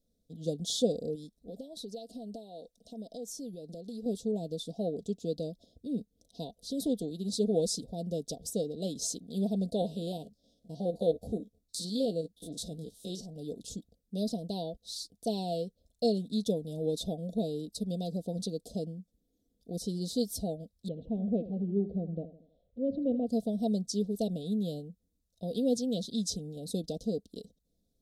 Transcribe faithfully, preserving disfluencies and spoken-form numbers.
人设而已。我当时在看到他们二次元的例会出来的时候，我就觉得嗯好，新宿主一定是我喜欢的角色的类型，因为他们够黑暗，然后够酷，职业的组成也非常的有趣。没有想到在二零一九年我重回催眠麦克风这个坑，我其实是从演唱会开始入坑的。因为催眠麦克风他们几乎在每一年呃，因为今年是疫情年，所以比较特别，